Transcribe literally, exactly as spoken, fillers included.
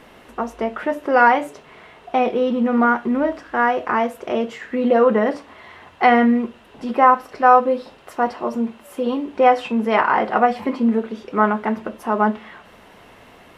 aus der Crystallized L E, die Nummer null drei Iced Age Reloaded. Ähm, die gab es, glaube ich, zweitausendzehn. Der ist schon sehr alt, aber ich finde ihn wirklich immer noch ganz bezaubernd.